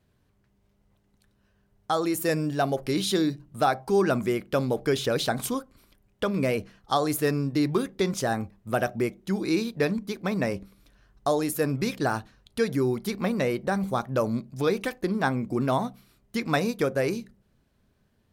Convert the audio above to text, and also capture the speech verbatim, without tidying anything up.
Allison là một kỹ sư và cô làm việc trong một cơ sở sản xuất. Trong ngày, Allison đi bước trên sàn và đặc biệt chú ý đến chiếc máy này. Allison biết là cho dù chiếc máy này đang hoạt động với các tính năng của nó, chiếc máy cho thấy